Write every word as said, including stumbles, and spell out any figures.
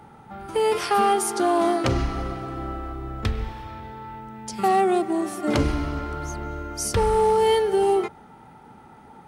It has done terrible things. So